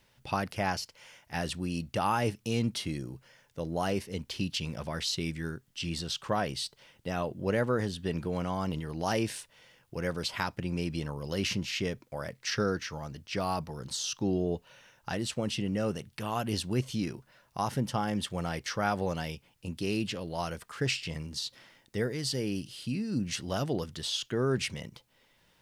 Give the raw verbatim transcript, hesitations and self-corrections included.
podcast as we dive into the life and teaching of our Savior, Jesus Christ. Now, whatever has been going on in your life, whatever's happening maybe in a relationship or at church or on the job or in school, I just want you to know that God is with you. Oftentimes when I travel and I engage a lot of Christians, there is a huge level of discouragement